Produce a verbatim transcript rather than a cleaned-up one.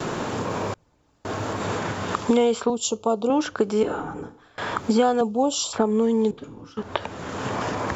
У меня есть лучшая подружка Диана. Диана больше со мной не дружит.